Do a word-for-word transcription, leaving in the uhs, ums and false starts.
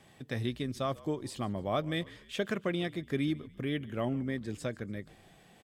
तहरीक इंसाफ को इस्लामाबाद में शक्करपड़ियाँ के करीब परेड ग्राउंड में जलसा करने